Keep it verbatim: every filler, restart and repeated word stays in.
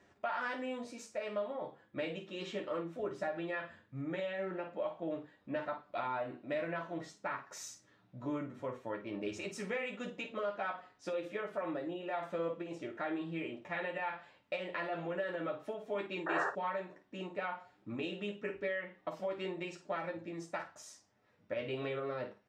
Paano yung sistema mo? Medication on food. Sabi niya, meron na po akong, naka, uh, meron na akong stocks good for fourteen days. It's a very good tip mga kap. So if you're from Manila, Philippines, you're coming here in Canada, and alam mo na na mag-fourteen days quarantine ka, maybe prepare a fourteen days quarantine stocks. Pwedeng may mga